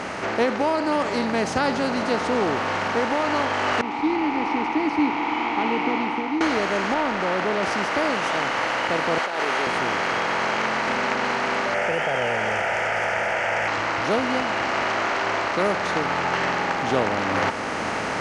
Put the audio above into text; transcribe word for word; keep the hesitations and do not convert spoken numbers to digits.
È buono il messaggio di Gesù, è buono uscire da se stessi alle periferie del mondo e dell'assistenza per portare Gesù. Tre parole. Gioia, croce, giovane.